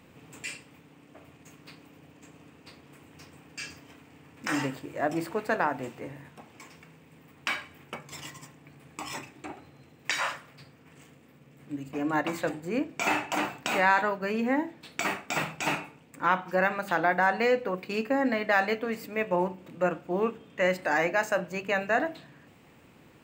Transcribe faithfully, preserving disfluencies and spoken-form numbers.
देखिए अब इसको चला देते हैं। देखिए हमारी सब्जी तैयार हो गई है। आप गरम मसाला डाले तो ठीक है, नहीं डाले तो इसमें बहुत भरपूर टेस्ट आएगा सब्जी के अंदर।